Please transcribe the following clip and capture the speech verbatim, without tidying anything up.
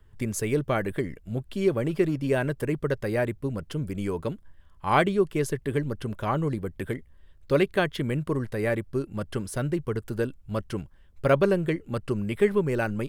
தின் செயல்பாடுகள் முக்கிய வணிக ரீதியான திரைப்படத் தயாரிப்பு மற்றும் விநியோகம், ஆடியோ கேசட்டுகள் மற்றும் காணொளி வட்டுகள், தொலைக்காட்சி மென்பொருள் தயாரிப்பு மற்றும் சந்தைப்படுத்துதல் மற்றும் பிரபலங்கள் மற்றும் நிகழ்வு மேலாண்மை.